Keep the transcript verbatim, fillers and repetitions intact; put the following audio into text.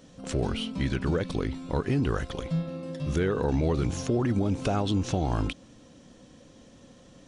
force, either directly or indirectly. There are more than forty-one thousand farms